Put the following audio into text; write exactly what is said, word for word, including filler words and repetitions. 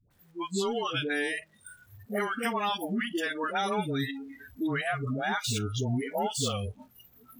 was on a day, and we're coming off a weekend where not only do we have the Masters, but we also